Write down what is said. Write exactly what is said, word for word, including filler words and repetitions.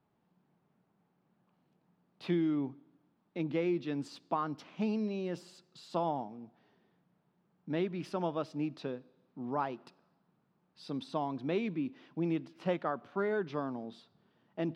to engage in spontaneous song, maybe some of us need to write some songs. Maybe we need to take our prayer journals and